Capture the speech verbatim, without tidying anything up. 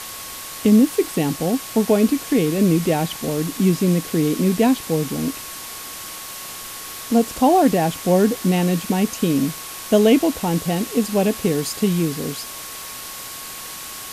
In this example, we're going to create a new dashboard using the Create New Dashboard link. Let's call our dashboard Manage My Team. The label content is what appears to users.